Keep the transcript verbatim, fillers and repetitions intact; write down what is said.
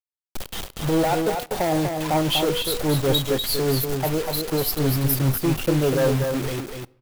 The Lapid Township School District serves public school students in Creek Kindergarten through eighth.